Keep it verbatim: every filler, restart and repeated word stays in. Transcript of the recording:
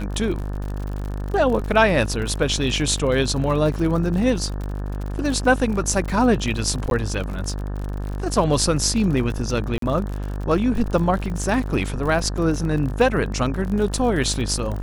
too. Well, what could I answer, especially as your story is a more likely one than his? For there's nothing but psychology to support his evidence. That's almost unseemly with his ugly mug, while you hit the mark exactly, for the rascal is an inveterate drunkard and notoriously so.